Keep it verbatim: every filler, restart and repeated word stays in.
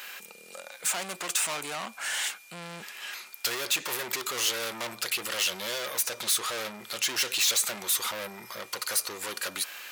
fajne portfolio. To ja Ci powiem tylko, że mam takie wrażenie, ostatnio słuchałem, znaczy już jakiś czas temu słuchałem podcastu Wojtka Bis-